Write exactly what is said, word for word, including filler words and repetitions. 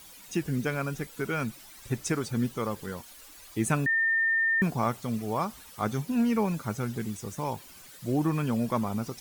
같이 등장하는 책들은 대체로 재밌더라고요. 예상 과학 정보와 아주 흥미로운 가설들이 있어서 모르는 용어가 많아서